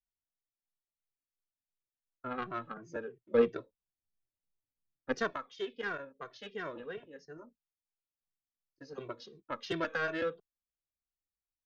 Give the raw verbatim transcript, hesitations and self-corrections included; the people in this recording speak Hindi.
हाँ हाँ हाँ जरूर, वही तो। अच्छा पक्षी क्या, पक्षी क्या हो गया भाई ऐसे तो? जैसे तुम पक्षी पक्षी बता रहे हो।